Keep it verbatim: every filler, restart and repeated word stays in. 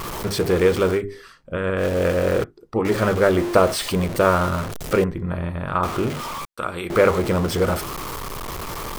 με τις εταιρείες. Δηλαδή, ε, πολλοί είχαν βγάλει touch κινητά πριν την ε, Apple, τα υπέροχα εκείνα με τις γραφ...